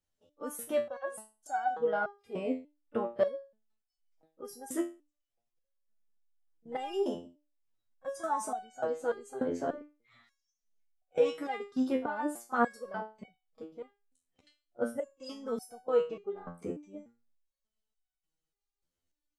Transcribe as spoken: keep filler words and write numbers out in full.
उसके पास चार गुलाब थे टोटल, उसमें से नहीं, अच्छा sorry sorry sorry sorry sorry एक लड़की के पास पांच गुलाब थे, ठीक है, उसने तीन दोस्तों को एक एक गुलाब दे दिया।